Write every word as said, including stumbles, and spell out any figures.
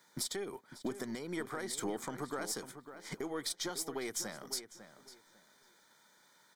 too, with the Name Your Price tool from Progressive. It works just the way it sounds.